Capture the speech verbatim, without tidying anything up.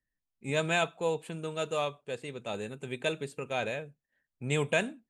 या मैं आपको ऑप्शन दूंगा तो आप ऐसे ही बता देना। तो विकल्प इस प्रकार है, न्यूटन,